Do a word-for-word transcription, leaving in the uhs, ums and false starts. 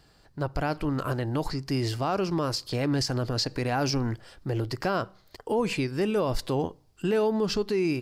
να πράττουν ανενόχλητοι εις βάρος μας και έμεσα να μας επηρεάζουν μελλοντικά? Όχι, δεν λέω αυτό. Λέω όμως ότι